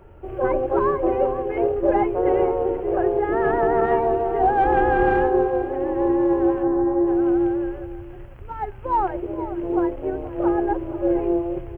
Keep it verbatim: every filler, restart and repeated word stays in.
My voice is what you call a scream.